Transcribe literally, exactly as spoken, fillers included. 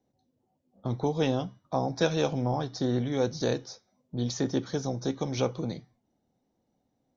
Un Coréen a antérieurement été élu à Diète, mais il s'était présenté comme Japonais.